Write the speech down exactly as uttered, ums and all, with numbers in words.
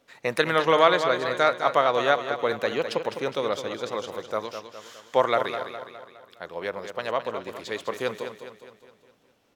En términos globales, la Generalitat ha pagado ya el cuarenta y ocho por ciento de las ayudas a los afectados por la ría. El Gobierno de España va por el dieciséis por ciento.